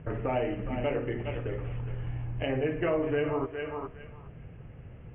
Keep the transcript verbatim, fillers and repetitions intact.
Say, you better fix it. And this goes ever, ever,